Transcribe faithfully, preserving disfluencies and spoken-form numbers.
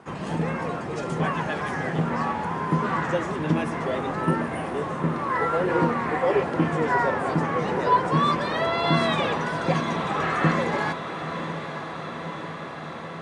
Doesn't it minimize the dragon to behind it? If only, if only features is that it